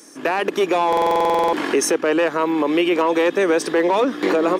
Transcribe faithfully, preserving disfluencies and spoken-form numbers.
Dad की गांव। इससे पहले हम मम्मी के गांव गए थे वेस्ट बंगाल। कल हम